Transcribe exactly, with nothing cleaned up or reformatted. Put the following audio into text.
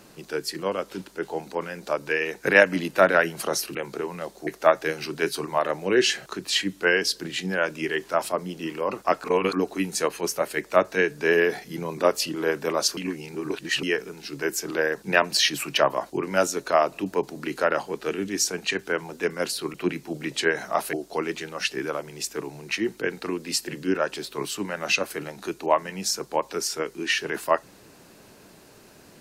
unităților, atât pe componenta de reabilitare a infrastructurii împreună cu afectate în județul Maramureș, cât și pe sprijinirea directă a familiilor a căror locuințe au fost afectate de inundațiile de la sfârșitul Indului în județele Neamț și Suceava. Urmează ca, după publicarea hotărârii, să începem demersuri turii publice cu colegii noștri de la Ministerul Muncii pentru distribuirea acestor sume în așa fel încât oamenii să poată să își refacă